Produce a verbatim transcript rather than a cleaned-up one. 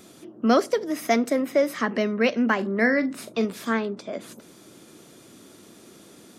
Most of the sentences have been written by nerds and scientists.